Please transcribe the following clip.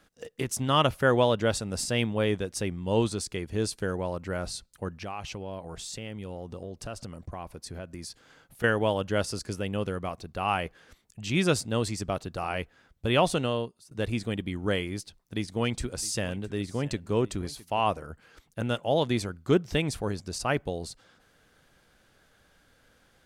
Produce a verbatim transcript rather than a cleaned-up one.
it's not a farewell address in the same way that, say, Moses gave his farewell address, or Joshua or Samuel, the Old Testament prophets who had these farewell addresses because they know they're about to die. Jesus knows he's about to die, but he also knows that he's going to be raised, that he's going to ascend, that he's going to go to his Father, and that all of these are good things for his disciples.